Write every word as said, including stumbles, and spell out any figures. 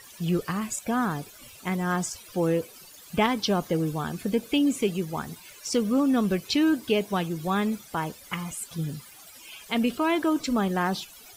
you ask God and ask for that job that we want, for the things that you want. So rule number two, get what you want by asking. And before I go to my last